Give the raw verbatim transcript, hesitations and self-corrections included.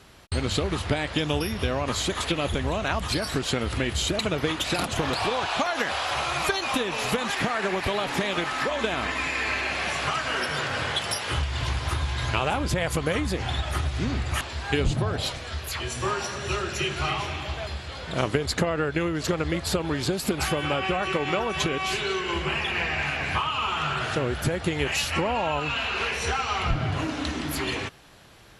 Minnesota's back in the lead. They're on a six to nothing run. Al Jefferson has made seven of eight shots from the floor. Carter, vintage Vince Carter with the left-handed throwdown. Now that was half amazing. Hmm. His first. His first third-team foul. Now Vince Carter knew he was going to meet some resistance from uh, Darko Milicic. So he's taking it strong.